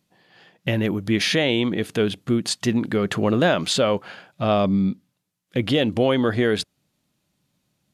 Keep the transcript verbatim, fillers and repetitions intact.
And it would be a shame if those boots didn't go to one of them. So, um, again, Boehmer here is